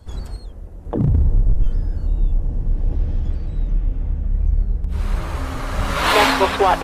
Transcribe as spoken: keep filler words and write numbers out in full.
Next will SWAT